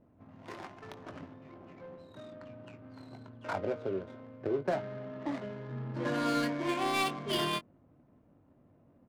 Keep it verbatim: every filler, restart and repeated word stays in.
Abrazo, Dios. ¿Te gusta? Yo te quiero.